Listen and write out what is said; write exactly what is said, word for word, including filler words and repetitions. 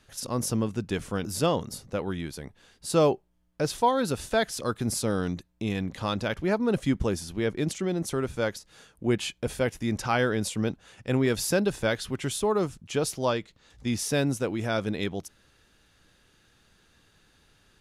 on some of the different zones that we're using. So as far as effects are concerned in Kontakt, we have them in a few places. We have instrument insert effects, which affect the entire instrument, and we have send effects, which are sort of just like the sends that we have in Ableton.